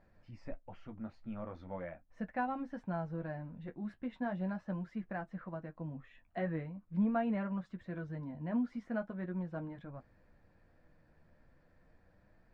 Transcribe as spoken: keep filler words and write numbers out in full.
se osobnostního rozvoje. Setkáváme se s názorem, že úspěšná žena se musí v práci chovat jako muž. Evy vnímají nerovnosti přirozeně, nemusí se na to vědomě zaměřovat.